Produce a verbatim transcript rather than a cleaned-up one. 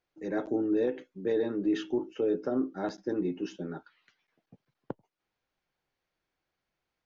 Erakundeek beren diskurtsoetan ahazten dituztenak.